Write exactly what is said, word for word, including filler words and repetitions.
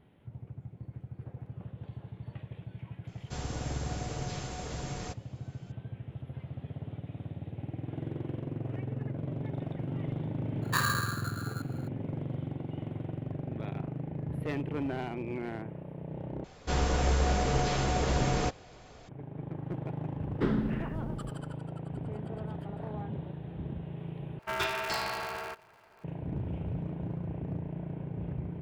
Sentro ng uh,